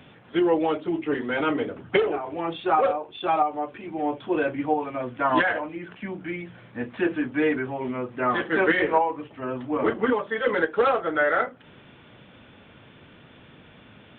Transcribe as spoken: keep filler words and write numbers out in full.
zero one two three, man. I'm in the building. Now, one shout what? out, shout out my people on Twitter that be holding us down. Yeah. On these Q B and Tiffany Baby holding us down. Tiffany Orchestra as well. We're we gonna see them in the club tonight, huh?